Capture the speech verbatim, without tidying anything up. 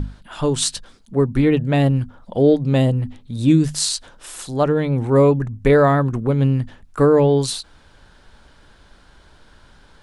Host were bearded men, old men, youths, fluttering robed, bare-armed women, girls.